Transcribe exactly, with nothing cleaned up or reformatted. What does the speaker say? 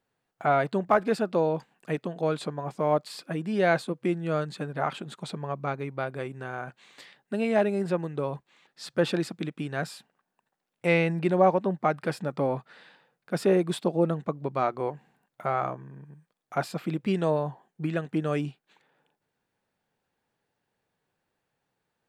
Uh, itong podcast na to ay tungkol sa mga thoughts, ideas, opinions, and reactions ko sa mga bagay-bagay na nangyayari ngayon sa mundo, especially sa Pilipinas. And ginawa ko tong podcast na to kasi gusto ko ng pagbabago. Um, as a Filipino, bilang Pinoy,